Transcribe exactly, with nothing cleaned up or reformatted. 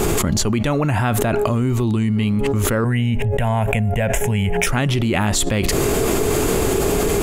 different. So we don't want to have that overlooming, very dark and depthly tragedy aspect